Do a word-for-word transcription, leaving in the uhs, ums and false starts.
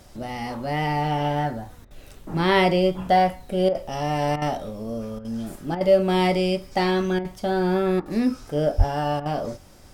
Ba ba ba. Maritaku a o nyo. Maru maru tama chan ke a o.